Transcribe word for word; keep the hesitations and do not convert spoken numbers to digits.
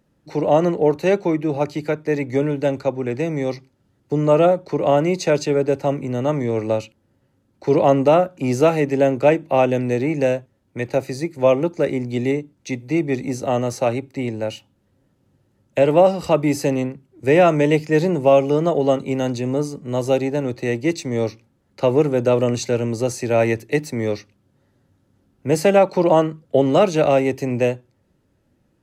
Kur'an'ın ortaya koyduğu hakikatleri gönülden kabul edemiyor, bunlara Kur'ani çerçevede tam inanamıyorlar. Kur'an'da izah edilen gayb alemleriyle, metafizik varlıkla ilgili ciddi bir izana sahip değiller. Ervah-ı habisenin veya meleklerin varlığına olan inancımız nazariden öteye geçmiyor, tavır ve davranışlarımıza sirayet etmiyor. Mesela Kur'an onlarca ayetinde